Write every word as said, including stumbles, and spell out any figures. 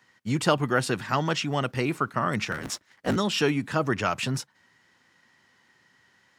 You tell Progressive how much you want to pay for car insurance, and they'll show you coverage options